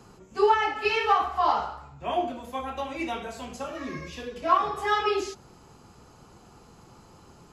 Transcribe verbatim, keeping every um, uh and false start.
Do I give a fuck? Don't give a fuck. I don't either. That's what I'm telling you. You shouldn't care. Don't tell me.